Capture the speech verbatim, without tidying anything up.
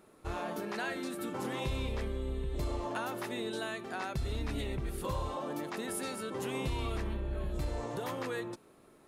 When I used to dream, I feel like I've been here before. And if this is a dream, don't wait.